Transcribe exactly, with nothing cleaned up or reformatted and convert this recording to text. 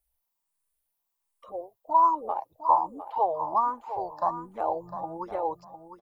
土瓜灣港銅灣附近有無郵局？